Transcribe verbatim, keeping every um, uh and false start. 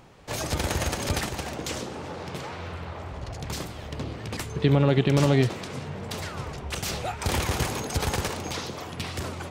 Tim mana lagi? Tim mana lagi?